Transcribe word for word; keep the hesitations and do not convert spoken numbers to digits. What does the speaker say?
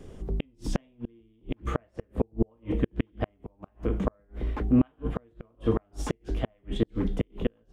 insanely impressive for what you could be paying for a MacBook Pro. The MacBook Pro's got to around six K, which is ridiculous.